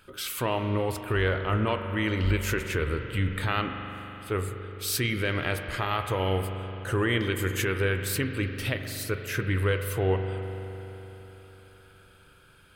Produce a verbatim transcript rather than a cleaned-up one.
from North Korea are not really literature, that you can't sort of see them as part of Korean literature. They're simply texts that should be read for